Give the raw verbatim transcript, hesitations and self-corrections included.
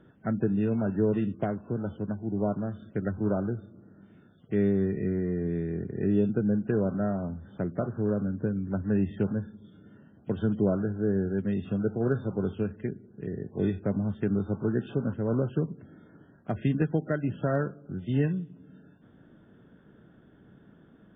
han tenido mayor impacto en las zonas urbanas que en las rurales, que eh, evidentemente van a saltar seguramente en las mediciones porcentuales de, de medición de pobreza. Por eso es que eh, hoy estamos haciendo esa proyección, esa evaluación, a fin de focalizar bien